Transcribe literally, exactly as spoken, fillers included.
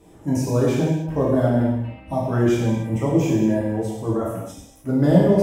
Installation, programming, operation, and troubleshooting manuals were referenced. The manuals